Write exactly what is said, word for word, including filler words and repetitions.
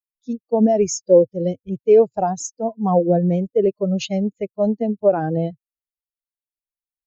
Chi come Aristotele e Teofrasto, ma ugualmente le conoscenze contemporanee.